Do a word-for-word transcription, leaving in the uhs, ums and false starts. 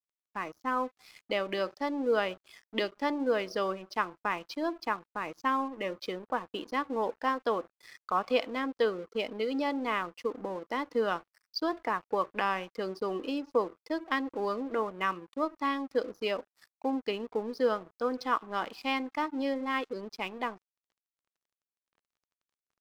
phải sau, đều được thân người. Được thân người rồi, chẳng phải trước, chẳng phải sau, đều chứng quả vị giác ngộ cao tột. Có thiện nam tử, thiện nữ nhân nào trụ Bồ Tát thừa, suốt cả cuộc đời thường dùng y phục, thức ăn uống, đồ nằm, thuốc thang, thượng diệu, cung kính cúng dường, tôn trọng ngợi khen các Như Lai ứng chánh đẳng